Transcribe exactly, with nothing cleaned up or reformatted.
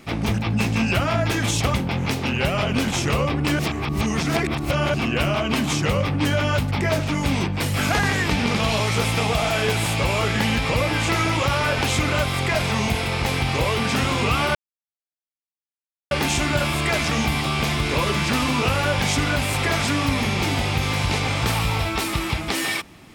Я ни в чем, я ни в чем не мужик-то, я ни в чем не откажу. Эй, множество историй, коль желаешь, расскажу, коль желаешь, расскажу, коль желаешь, расскажу.